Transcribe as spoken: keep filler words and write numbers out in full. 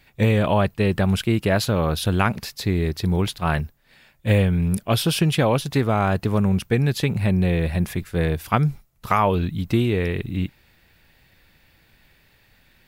øh, og at øh, der måske ikke er så, så langt til, til målstregen. Øhm, og så synes jeg også, at det var, det var nogle spændende ting, han, øh, han fik fremdraget i det... Øh, i